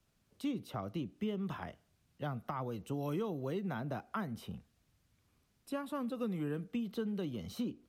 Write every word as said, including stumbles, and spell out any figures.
技巧地编排，让大卫左右为难的案情。加上这个女人逼真的演戏，